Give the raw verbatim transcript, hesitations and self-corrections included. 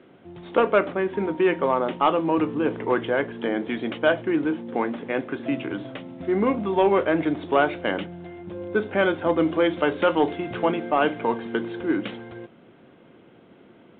Start by placing the vehicle on an automotive lift or jack stands using factory lift points and procedures. Remove the lower engine splash pan. This pan is held in place by several T twenty-five Torx fit screws.